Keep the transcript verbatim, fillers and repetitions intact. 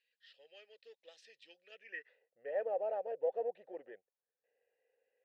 সময় মতো ক্লাসে যোগ না দিলে ম্যাম আবার আমায় বকাবকি করবেন।